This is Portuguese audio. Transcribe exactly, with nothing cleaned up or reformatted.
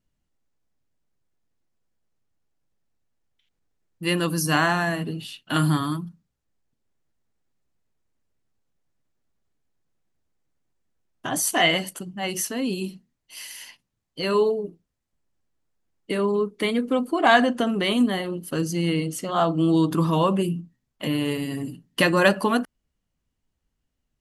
Ver novos ares. Aham. Tá certo. É isso aí. Eu, eu tenho procurado também, né? Fazer, sei lá, algum outro hobby. É, que agora, como eu